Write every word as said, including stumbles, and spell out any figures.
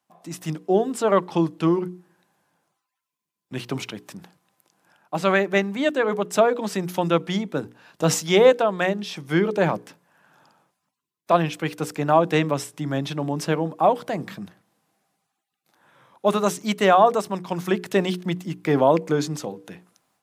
ist in unserer Kultur nicht umstritten. Also wenn wir der Überzeugung sind von der Bibel, dass jeder Mensch Würde hat, dann entspricht das genau dem, was die Menschen um uns herum auch denken. Oder das Ideal, dass man Konflikte nicht mit Gewalt lösen sollte.